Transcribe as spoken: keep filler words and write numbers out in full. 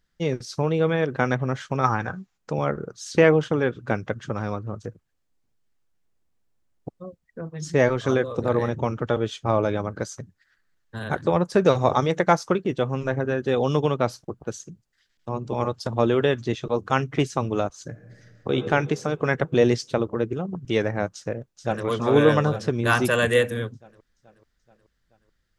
এ সোনু নিগমের গান এখন আর শোনা হয় না। তোমার শ্রেয়া ঘোষালের গান টান শোনা হয় মাঝে মাঝে। তো বেশ শ্রেয়া ভালো ঘোষালের তো ধরো মানে গায়ক। কণ্ঠটা বেশ ভালো লাগে আমার কাছে। আর হ্যাঁ। তোমার হচ্ছে যে হ- আমি একটা কাজ করি কি, যখন দেখা যায় যে অন্য কোনো কাজ করতেছি, তখন তোমার হচ্ছে হলিউডের যে সকল কান্ট্রি সং গুলো আছে, ওই কান্ট্রি সং এর কোনো একটা প্লে লিস্ট চালু করে দিলাম, দিয়ে দেখা যাচ্ছে গানগুলো শোনা। ওইভাবে ওগুলোর মানে হচ্ছে গান মিউজিক। চালা দিয়ে তুমি